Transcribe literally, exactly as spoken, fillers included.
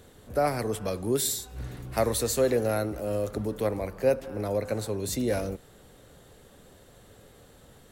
Kita harus bagus, harus sesuai dengan uh, kebutuhan market, menawarkan solusi yang